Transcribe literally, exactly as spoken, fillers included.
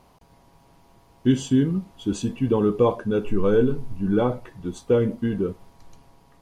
Husum se situe dans le parc naturel du lac de Steinhude.